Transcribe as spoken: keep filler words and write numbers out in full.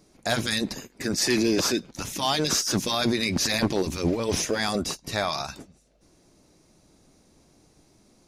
Avent considers it the finest surviving example of a Welsh round tower.